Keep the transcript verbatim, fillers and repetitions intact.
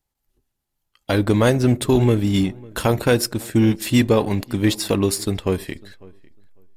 Allgemeinsymptome wie Krankheitsgefühl, Fieber und Gewichtsverlust sind häufig.